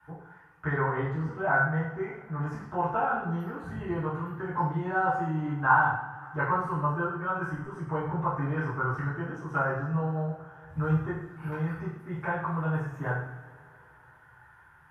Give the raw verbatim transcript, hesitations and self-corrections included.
pero ellos realmente no les importa a los niños si el otro no tiene comida, si nada. Ya cuando son más grandecitos sí pueden compartir eso, pero ¿sí me entiendes? O sea, ellos no, no, no identifican como la necesidad